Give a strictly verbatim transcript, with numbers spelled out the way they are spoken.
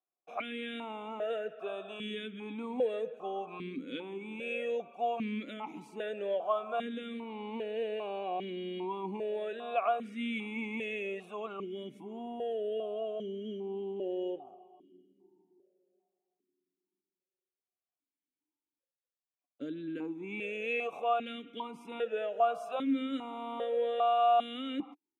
الحياة ليبلوكم أيكم أحسن عملا وهو العزيز الغفور. الذي خلق سبع سماوات